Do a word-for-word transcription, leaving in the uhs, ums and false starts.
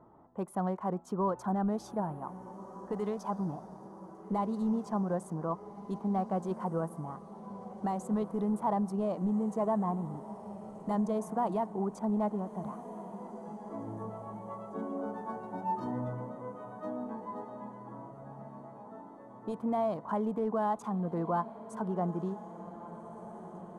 백성을 가르치고 전함을 싫어하여 그들을 잡으매 날이 이미 저물었으므로 이튿날까지 가두었으나 말씀을 들은 사람 중에 믿는 자가 많으니 남자의 수가 약 오천이나 되었더라. 이튿날 관리들과 장로들과 서기관들이